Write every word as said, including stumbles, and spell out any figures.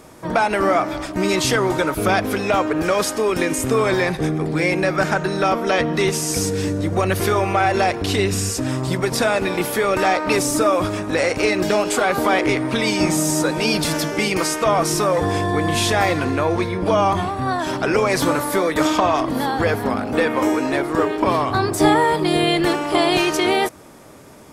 Banner up, me and Cheryl gonna fight for love with no stalling, stalling. But we ain't never had a love like this. You wanna feel my like kiss, you eternally feel like this. So let it in, don't try fight it please. I need you to be my star, so when you shine I know where you are. I'll always wanna feel your heart, forever and ever, we're never apart. I'm turning the pages.